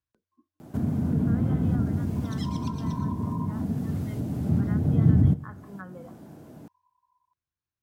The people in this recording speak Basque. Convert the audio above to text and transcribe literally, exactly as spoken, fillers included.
Eztabaidari aurrerantzean nola ematen dira idazten orantzia lanen azken galdera.